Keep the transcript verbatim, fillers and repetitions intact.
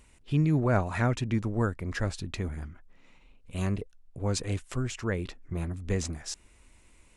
He knew well how to do the work entrusted to him, and was a first-rate man of business.